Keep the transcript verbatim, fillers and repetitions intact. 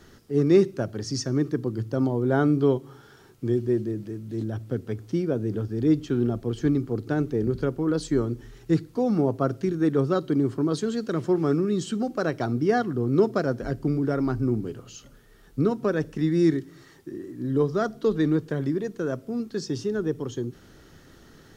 en esta, precisamente porque estamos hablando de, de, de, de, de las perspectivas, de los derechos de una porción importante de nuestra población, es cómo a partir de los datos y la información se transforma en un insumo para cambiarlo, no para acumular más números, no para escribir. Los datos de nuestra libreta de apuntes se llenan de porcentajes.